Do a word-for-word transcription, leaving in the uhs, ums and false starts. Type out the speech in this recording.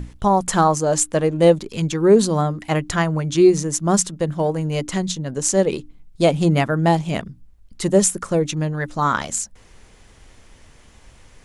Paul tells us that he lived in Jerusalem at a time when Jesus must have been holding the attention of the city, yet he never met him. To this the clergyman replies,